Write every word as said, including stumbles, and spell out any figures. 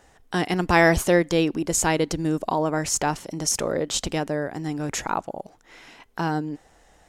Uh, and by our third date, we decided to move all of our stuff into storage together and then go travel. Um,